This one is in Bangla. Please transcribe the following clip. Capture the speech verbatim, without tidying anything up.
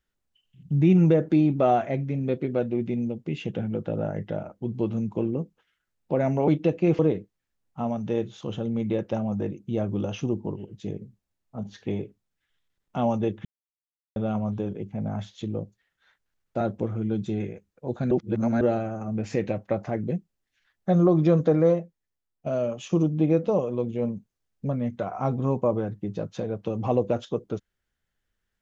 দিনব্যাপী বা একদিন ব্যাপী বা দুই দিন ব্যাপী, সেটা হলো তারা এটা উদ্বোধন করলো। পরে আমরা ওইটাকে পরে আমাদের সোশ্যাল মিডিয়াতে আমাদের ইয়াগুলা শুরু করব, যে আজকে আমাদের আমাদের এখানে আসছিল, তারপর হইলো যে ওখানে আমরা আমাদের সেট আপটা থাকবে। কারণ লোকজন তাহলে আহ শুরুর দিকে তো লোকজন মানে একটা আগ্রহ পাবে আর কি, যাচ্ছে এরা তো ভালো কাজ করতেছে,